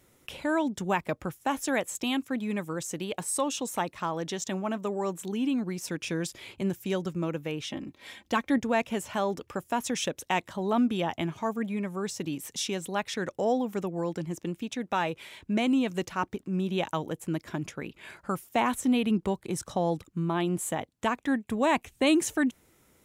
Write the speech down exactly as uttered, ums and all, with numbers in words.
Carol Dweck, a professor at Stanford University, a social psychologist, and one of the world's leading researchers in the field of motivation. Doctor Dweck has held professorships at Columbia and Harvard universities. She has lectured all over the world and has been featured by many of the top media outlets in the country. Her fascinating book is called Mindset. Doctor Dweck, thanks for